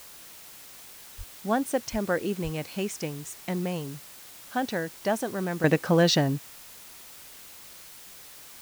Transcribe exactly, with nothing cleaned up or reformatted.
One September evening at Hastings and Maine. Hunter doesn't remember the collision.